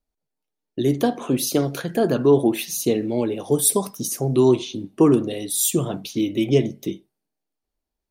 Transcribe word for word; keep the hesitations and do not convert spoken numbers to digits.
L'État prussien traita d'abord officiellement les ressortissants d'origine polonaise sur un pied d'égalité.